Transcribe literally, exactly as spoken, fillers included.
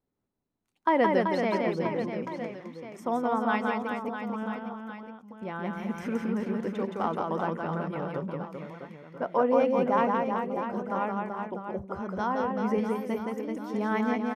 Arada bir şeyler buluyorum. Son zamanlarda yani durumlarında çok fazla odaklanamıyordum. Ve oraya gider gider o kadar o kadar güzel hissettim ki yani